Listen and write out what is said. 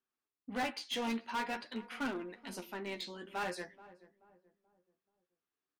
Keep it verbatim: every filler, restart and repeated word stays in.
Wright joined Pygott and Crone as a financial advisor.